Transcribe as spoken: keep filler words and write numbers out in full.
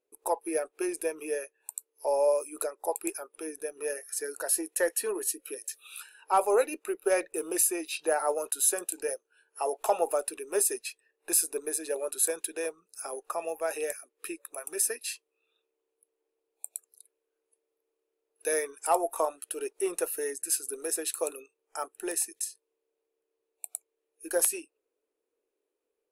copy and paste them here, or you can copy and paste them here. So you can see thirteen recipients. I've already prepared a message that I want to send to them. I will come over to the message. This is the message I want to send to them. I will come over here and pick my message. Then I will come to the interface. This is the message column, and place it. You can see